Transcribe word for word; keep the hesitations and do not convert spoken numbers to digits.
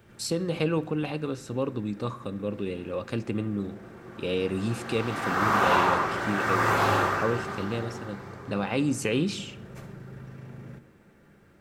سن حلو وكل حاجة، بس برضه بيتخن برضه يعني، لو أكلت منه يعني رغيف كامل في اليوم ده يبقى كتير أوي. حاول تخليها مثلا لو عايز عيش